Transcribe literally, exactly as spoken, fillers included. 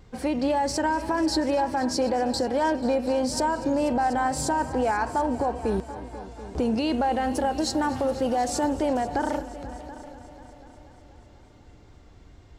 Vidya Shravan Suryavanshi dalam serial B V Satmi Bana Satya atau Gopi. Tinggi badan seratus enam puluh tiga sentimeter.